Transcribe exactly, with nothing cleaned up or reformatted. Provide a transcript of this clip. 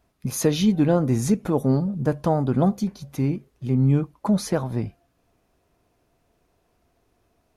Il s'agit de l'un des éperons datant de l'Antiquité les mieux conservés.